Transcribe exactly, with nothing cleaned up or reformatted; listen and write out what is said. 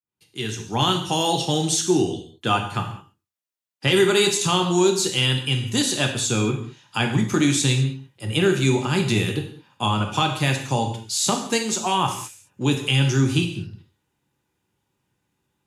is ron paul homeschool dot com. Hey everybody, it's Tom Woods, and in this episode, I'm reproducing an interview I did on a podcast called Something's Off with Andrew Heaton.